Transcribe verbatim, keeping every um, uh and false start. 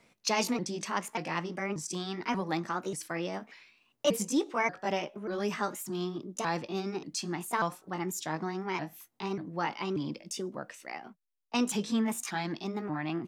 Judgment Detox by Gabby Bernstein. I will link all these for you. It's deep work, but it really helps me dive into myself, what I'm struggling with, and what I need to work through. And taking this time in the morning